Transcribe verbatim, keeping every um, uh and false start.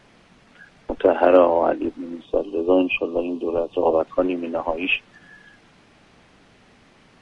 مطهره آقا علی بن سال رضا انشالله این دولت رقابت کنیم نهاییش